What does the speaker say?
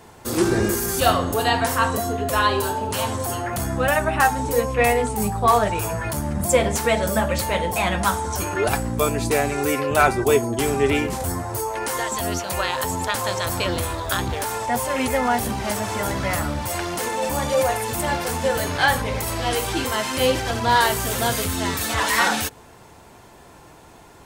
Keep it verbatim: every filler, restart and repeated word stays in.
Yo, whatever happened to the value of humanity? Whatever happened to the fairness and equality? Instead of spreading love, we're spreading animosity. Lack of understanding leading lives away from unity. That's the reason why sometimes I'm feeling under. That's the reason why sometimes I'm feeling down. I wonder why sometimes I'm feeling under. Gotta keep my faith alive to love it back.